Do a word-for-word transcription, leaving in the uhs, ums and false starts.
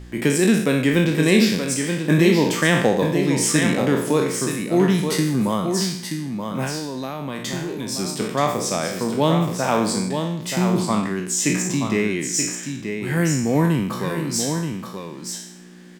because it has been given to the nations, and they will trample the holy city underfoot for forty-two months. And I will allow my two witnesses to prophesy for one thousand two hundred sixty days, wearing mourning clothes.